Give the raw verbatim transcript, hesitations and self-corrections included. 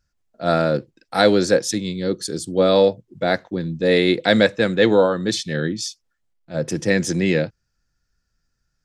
Uh, I was at Singing Oaks as well back when they, I met them. They were our missionaries uh, to Tanzania.